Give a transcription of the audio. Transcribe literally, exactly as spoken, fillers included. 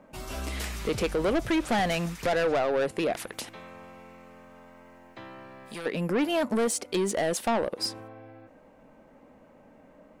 They take a little pre-planning, but are well worth the effort. Your ingredient list is as follows.